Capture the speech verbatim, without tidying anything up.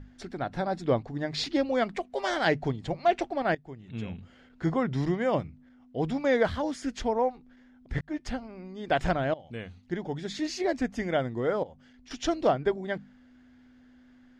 때 나타나지도 않고 그냥 시계 모양 조그만한 아이콘이 정말 조그만한 아이콘이 있죠. 음. 그걸 누르면 어둠의 하우스처럼 댓글창이 나타나요. 네. 그리고 거기서 실시간 채팅을 하는 거예요. 추천도 안 되고 그냥